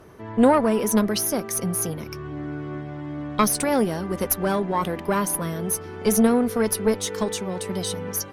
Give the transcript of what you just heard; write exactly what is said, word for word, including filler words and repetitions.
Norway is number six in scenic. Australia, with its well-watered grasslands, is known for its rich cultural traditions.